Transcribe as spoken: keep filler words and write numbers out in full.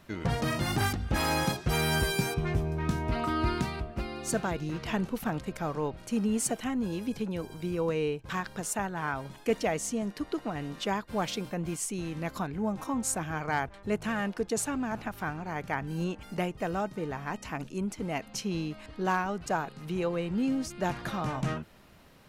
สบายดีท่านผู้ฟังที่เคารพที่นี้สถานีวิทยุ วี โอ เอ ภาคภาษาลาวกระจายเสียงทุกๆวันจากวอชิงตันดีซีนครหลวงของสหรัฐและท่านก็จะสามารถรับฟังรายการนี้ได้ตลอดเวลาทางอินเทอร์เน็ตที่ ลาว ดอท วี โอ เอ นิวส์ ดอท คอม